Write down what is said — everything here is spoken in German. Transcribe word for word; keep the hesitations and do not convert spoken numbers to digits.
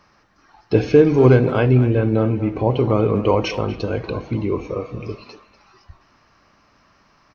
Der Film wurde in einigen Ländern wie Portugal und Deutschland direkt auf Video veröffentlicht.